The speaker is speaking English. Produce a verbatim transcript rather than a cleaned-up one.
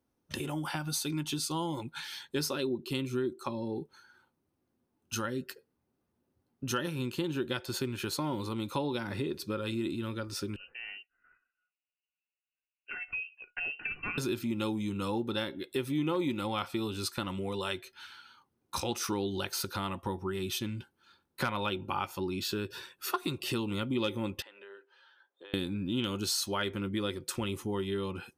they don't have a signature song. It's like with Kendrick, Cole, Drake. Drake and Kendrick got the signature songs. I mean, Cole got hits, but uh, you, you don't got the signature. If you know, you know. But that, if you know, you know, I feel is just kind of more like cultural lexicon appropriation. Kind of like Bye Felicia. It fucking killed me. I'd be like on Tinder and, you know, just swiping and be like a twenty-four year old